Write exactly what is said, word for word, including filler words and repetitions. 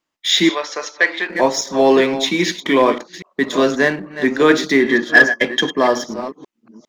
She was suspected of swallowing cheesecloth, which was then regurgitated as ectoplasm.